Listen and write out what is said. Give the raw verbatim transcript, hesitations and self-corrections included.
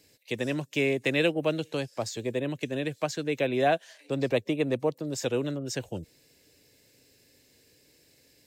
que tenemos que tener ocupando estos espacios, que tenemos que tener espacios de calidad donde practiquen deporte, donde se reúnan, donde se junten.